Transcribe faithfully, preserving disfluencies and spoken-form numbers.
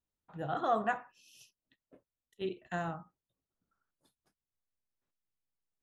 gỡ hơn đó. Thì uh,